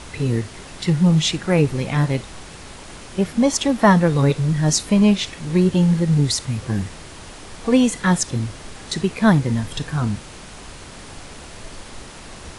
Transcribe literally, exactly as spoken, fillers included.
appeared, to whom she gravely added, "If Mister van der Luyden has finished reading the newspaper, please ask him to be kind enough to come."